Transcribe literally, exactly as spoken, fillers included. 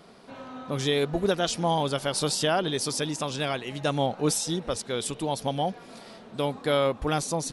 Donc j'ai beaucoup d'attachement aux affaires sociales et les socialistes en général, évidemment aussi, parce que surtout en ce moment. Donc euh, pour l'instant,